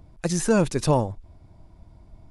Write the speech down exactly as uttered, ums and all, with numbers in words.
I deserved it all.